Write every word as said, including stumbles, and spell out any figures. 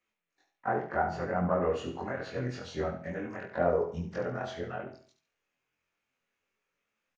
Alcanza gran valor su comercialización en el mercado internacional.